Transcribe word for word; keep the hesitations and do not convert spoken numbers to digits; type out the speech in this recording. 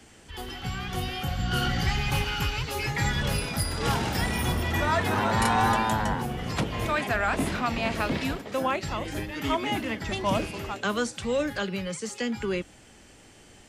Toys R Us, how may I help you? The White House. How may I direct your call? I was told I'll be an assistant to a